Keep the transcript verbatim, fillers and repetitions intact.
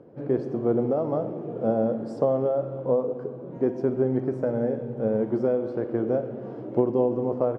Geçti bölümde ama e, sonra o geçirdiğim iki seneyi e, güzel bir şekilde burada olduğumu fark